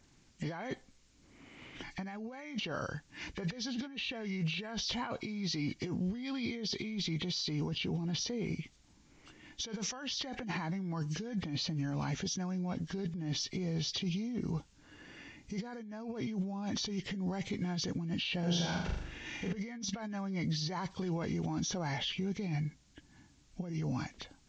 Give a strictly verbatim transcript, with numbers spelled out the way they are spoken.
You got it? And I wager that this is going to show you just how easy, it really is easy to see what you want to see. So the first step in having more goodness in your life is knowing what goodness is to you. You got to know what you want so you can recognize it when it shows up. It begins by knowing exactly what you want. So I ask you again, what do you want?